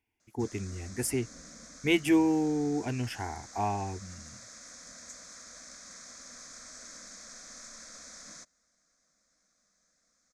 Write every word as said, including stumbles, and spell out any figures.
ikutin yan kasi medyo ano siya, um